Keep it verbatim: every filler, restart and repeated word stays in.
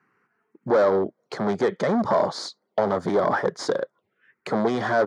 well, can we get Game Pass on a V R headset? Can we have